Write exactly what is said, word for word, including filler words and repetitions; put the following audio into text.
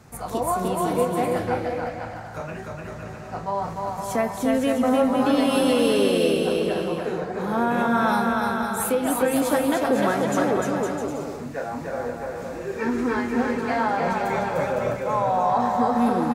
Syakiri Mahmudi. Ah, celebration na kumaju. Oh.